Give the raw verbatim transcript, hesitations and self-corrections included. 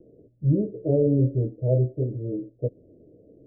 Youth-oriented Protestant groups